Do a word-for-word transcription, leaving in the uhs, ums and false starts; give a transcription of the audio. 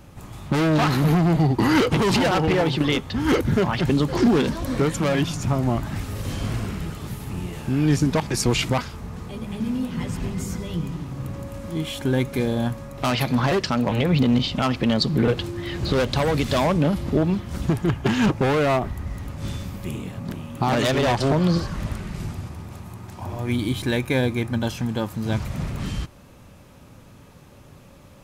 vier H P habe ich überlebt. Oh, ich bin so cool. Das war echt Hammer. Hm, die sind doch nicht so schwach. Ich lecke. Aber ich habe einen Heiltrank, warum nehme ich den nicht? Ach, ich bin ja so blöd. So, der Tower geht down, ne? Oben. Oh ja. Weil er wieder von... Oh, wie ich lecke, geht mir das schon wieder auf den Sack.